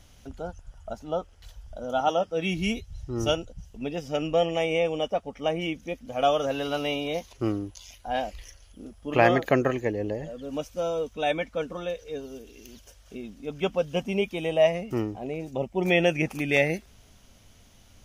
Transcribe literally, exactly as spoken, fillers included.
असलं राहिलं तरीही सन म्हणजे सनबर्न नाहीये, उन्हाचा कुठलाही इफेक्ट झाडावर झालेला नाहीये. क्लायमेट कंट्रोल केलेलं आहे, मस्त क्लायमेट कंट्रोल योग्य पद्धतीने केलेलं आहे आणि भरपूर मेहनत घेतलेली आहे.